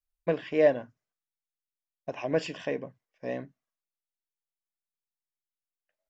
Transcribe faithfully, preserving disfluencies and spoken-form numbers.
من الخيانة، ما اتحملش الخيبة، فاهم؟